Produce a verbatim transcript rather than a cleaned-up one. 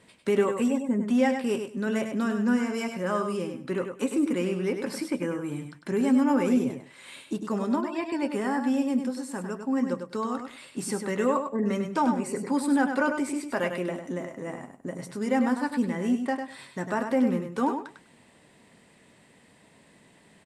pero ella sentía que no le, no, no le había quedado bien. Pero es increíble, pero sí se quedó bien, pero ella no lo veía. Y como no veía que le quedaba bien, entonces habló con el doctor y se operó el mentón y se puso una prótesis para que la, la, la, la estuviera más afinadita la parte del mentón.